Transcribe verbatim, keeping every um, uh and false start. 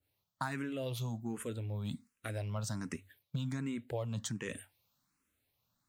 I will also go for the movie. అది అన్నమాట సంగతి. మీకు కానీ ఈ పాడ్ నచ్చుంటే